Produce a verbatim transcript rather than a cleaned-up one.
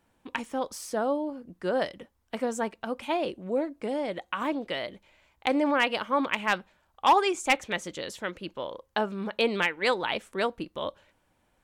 I felt so good. Like I was like, okay, we're good. I'm good. And then when I get home, I have all these text messages from people of my, in my real life, real people,